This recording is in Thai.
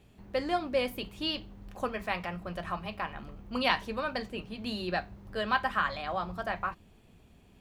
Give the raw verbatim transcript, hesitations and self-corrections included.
เป็นเรื่องเบสิกที่คนเป็นแฟนกันควรจะทำให้กันอ่ะมึงมึงอย่าคิดว่ามันเป็นสิ่งที่ดีแบบเกินมาตรฐานแล้วอ่ะมึงเข้าใจปะ